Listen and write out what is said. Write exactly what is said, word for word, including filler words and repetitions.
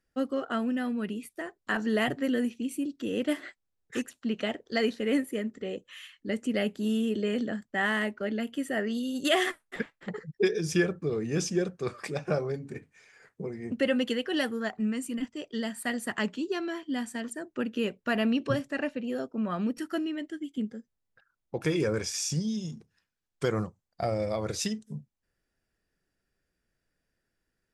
poco a una humorista hablar de lo difícil que era explicar la diferencia entre los chilaquiles, los tacos, las quesadillas. Es cierto, y es cierto, claramente. Porque Pero me quedé con la duda, mencionaste la salsa. ¿A qué llamas la salsa? Porque para mí puede estar referido como a muchos condimentos distintos. ok, a ver, sí, pero no. A, a ver, sí,